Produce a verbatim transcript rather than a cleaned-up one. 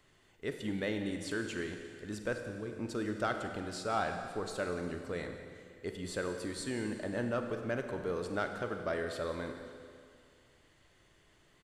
If you may need surgery, it is best to wait until your doctor can decide before settling your claim. If you settle too soon and end up with medical bills not covered by your settlement,